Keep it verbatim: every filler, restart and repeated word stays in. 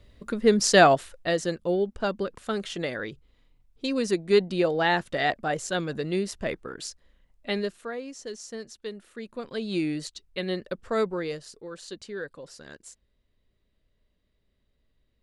of himself as an old public functionary. He was a good deal laughed at by some of the newspapers, and the phrase has since been frequently used in an opprobrious or satirical sense.